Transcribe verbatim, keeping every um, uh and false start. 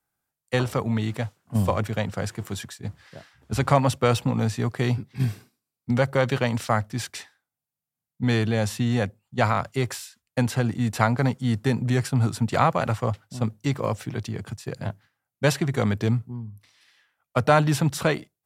alfa og omega, mm. for at vi rent faktisk kan få succes. Ja. Og så kommer spørgsmålet og siger, okay, hvad gør vi rent faktisk med, lad os sige, at jeg har x antal i tankerne i den virksomhed, som de arbejder for, mm. som ikke opfylder de her kriterier. Ja. Hvad skal vi gøre med dem? Mm. Og der er ligesom tre